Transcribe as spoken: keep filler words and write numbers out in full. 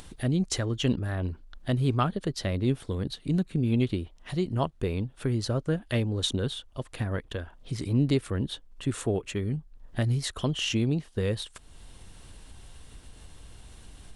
an intelligent man, and he might have attained influence in the community had it not been for his utter aimlessness of character, his indifference to fortune, and his consuming thirst